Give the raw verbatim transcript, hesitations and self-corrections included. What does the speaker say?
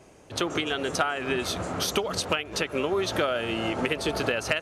To bilerne tager et stort spring teknologisk og med hensyn til deres